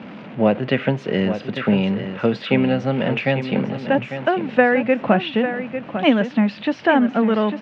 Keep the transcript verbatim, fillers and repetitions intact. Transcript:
What the difference is the between difference is posthumanism and transhumanism? That's a very good question. Very good question. Hey, listeners, just um, a little